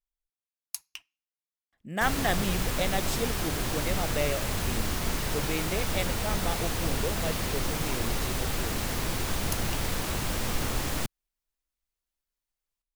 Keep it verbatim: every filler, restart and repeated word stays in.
Nam Namib en achiel kuom kuonde mabeyo e piny, to bende en kama opondo ma ji ok ong'eyo weche mathoth.